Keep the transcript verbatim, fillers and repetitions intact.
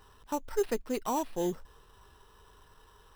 How perfectly awful!